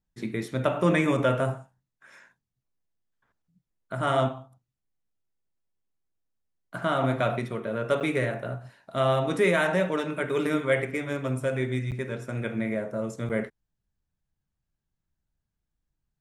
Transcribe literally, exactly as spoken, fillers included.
ऋषिकेश में तब तो नहीं होता था। हाँ। हाँ मैं काफी छोटा था तभी गया था। अ, मुझे याद है उड़न खटोले में बैठ के मैं मनसा देवी जी के दर्शन करने गया था, उसमें बैठ